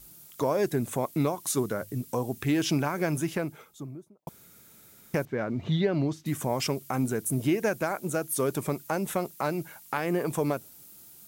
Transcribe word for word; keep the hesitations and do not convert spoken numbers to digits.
Gold in Fort Knox oder in europäischen Lagern sichern, so müssen auch werden. Hier muss die Forschung ansetzen. Jeder Datensatz sollte von Anfang an eine Information